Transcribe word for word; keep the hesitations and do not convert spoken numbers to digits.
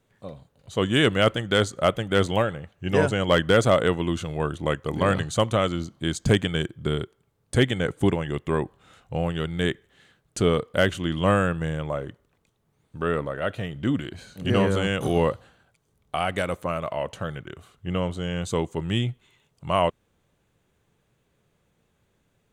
Oh. So yeah, man, I think that's I think that's learning. You know yeah. what I'm saying? Like that's how evolution works. Like the learning. Yeah. Sometimes is is taking it the taking that foot on your throat or on your neck to actually learn, man, like, bro, like I can't do this. You yeah. know what I'm saying? Or I gotta find an alternative. You know what I'm saying? So for me, my